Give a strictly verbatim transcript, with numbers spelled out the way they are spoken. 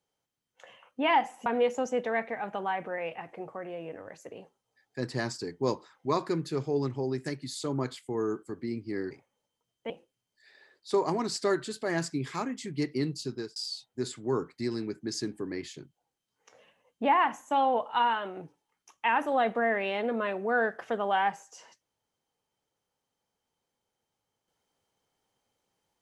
Yes, I'm the Associate Director of the Library at Concordia University. Fantastic. Well, welcome to Whole and Holy. Thank you so much for, for being here. Thank you. So I want to start just by asking, how did you get into this, this work dealing with misinformation? Yeah, so um, as a librarian, my work for the last